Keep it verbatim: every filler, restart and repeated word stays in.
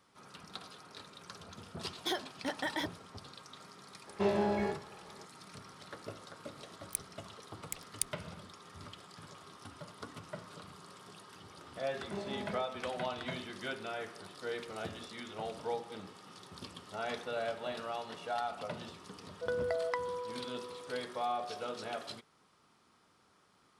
As you can see, you probably don't want to use your good knife for scraping. I just use an old broken knife that I have laying around the shop. I just use it to scrape off. It doesn't have to be